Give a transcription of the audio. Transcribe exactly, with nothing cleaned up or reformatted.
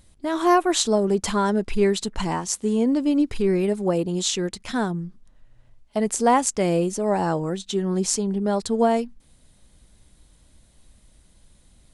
Now, however slowly time appears to pass, the end of any period of waiting is sure to come, and its last days or hours generally seem to melt away.